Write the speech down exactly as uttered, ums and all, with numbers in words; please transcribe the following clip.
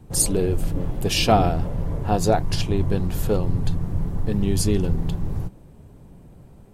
Live, The Shire, has actually been filmed in New Zealand.